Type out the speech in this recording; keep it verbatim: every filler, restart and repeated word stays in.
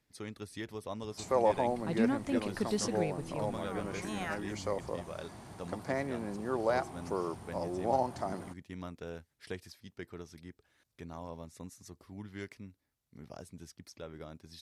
so interessiert, was anderes ist. Fellow home and get him feeling comfortable and oh my goodness, you have yourself a companion in your lap for a long time. Irgendjemand äh, schlechtes Feedback oder so gibt. Genau, aber ansonsten so cool wirken, ich weiß nicht, das gibt's glaube ich gar nicht. Das ist